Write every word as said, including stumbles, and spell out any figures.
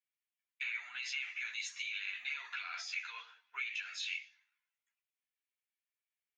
È un esempio di stile neoclassico Regency.